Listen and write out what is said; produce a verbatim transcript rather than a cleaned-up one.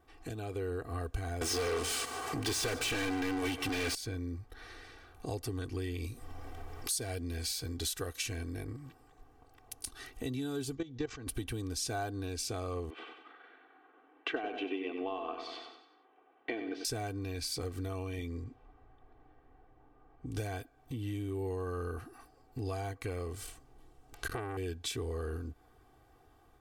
and other are paths of deception and weakness and ultimately sadness and destruction. And and you know, there's a big difference between the sadness of tragedy and loss and the sadness of knowing that your lack of courage or